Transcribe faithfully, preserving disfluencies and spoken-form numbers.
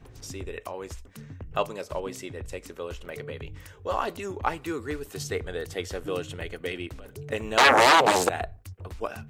see that it always, helping us always see that it takes a village to make a baby. Well, I do, I do agree with the statement that it takes a village to make a baby, but and no, what is that? What?